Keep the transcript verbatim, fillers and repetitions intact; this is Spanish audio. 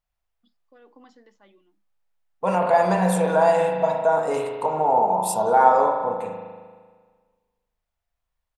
¿Cómo es el desayuno? Bueno, acá en Venezuela es bastante, es como salado porque